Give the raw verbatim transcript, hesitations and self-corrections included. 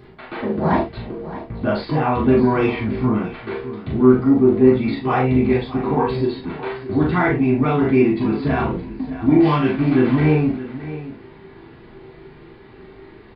What? The Salad Liberation Front. We're a group of veggies fighting against the court system. We're tired of being relegated to the salad. We want to be the main